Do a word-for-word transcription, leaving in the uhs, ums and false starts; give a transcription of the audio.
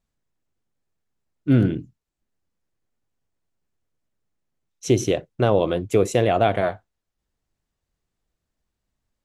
嗯，谢谢。那我们就先聊到这儿。